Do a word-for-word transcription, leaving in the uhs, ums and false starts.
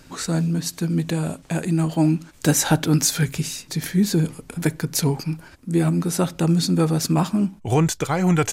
sein müsste mit der Erinnerung, das hat uns wirklich die Füße weggezogen. Wir haben gesagt, da müssen wir was machen. Rund dreihundert